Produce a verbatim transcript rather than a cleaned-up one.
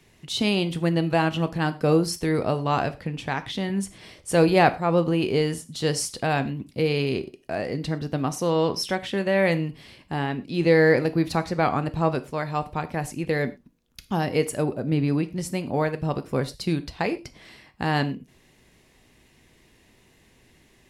change when the vaginal canal goes through a lot of contractions. So yeah, it probably is just um, a uh, in terms of the muscle structure there, and um, either like we've talked about on the Pelvic Floor Health podcast, either uh, it's a, maybe a weakness thing or the pelvic floor is too tight. Um,